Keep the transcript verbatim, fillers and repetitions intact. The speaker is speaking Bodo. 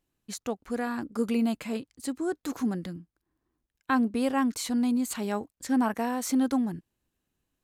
स्ट'कफोरा गोग्लैनायखाय जोबोद दुखु मोनदों। आं बे रां थिसननायनि सायाव सोनारगासिनो दंमोन।